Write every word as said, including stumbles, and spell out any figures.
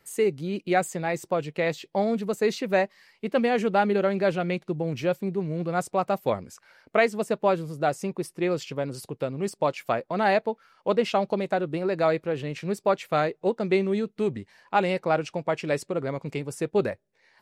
seguir e assinar esse podcast onde você estiver e também ajudar a melhorar o engajamento do Bom Dia Fim do Mundo nas plataformas. Para isso, você pode nos dar cinco estrelas se estiver nos escutando no Spotify ou na Apple, ou deixar um comentário bem legal aí pra gente no Spotify ou também no YouTube, além, é claro, de compartilhar esse programa com quem você puder.